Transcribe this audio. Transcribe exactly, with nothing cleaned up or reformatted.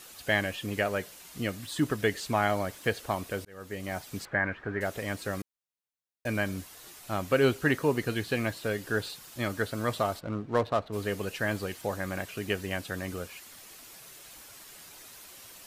Spanish, and he got like, you know, super big smile, like fist pumped as they were being asked in Spanish because he got to answer them. And then, uh, but it was pretty cool because we were sitting next to Gris, you know, Gris and Rosas, and Rosas was able to translate for him and actually give the answer in English.